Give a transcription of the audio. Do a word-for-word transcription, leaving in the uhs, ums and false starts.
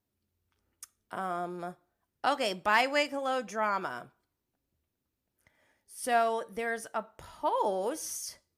Um, okay, Bywig Hello Drama. So there's a post